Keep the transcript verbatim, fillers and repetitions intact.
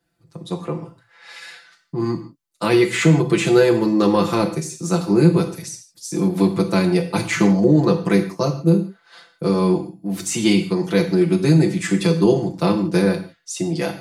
там, зокрема. А якщо ми починаємо намагатись заглибитись в питання, а чому, наприклад, в цієї конкретної людини відчуття дому там, де сім'я?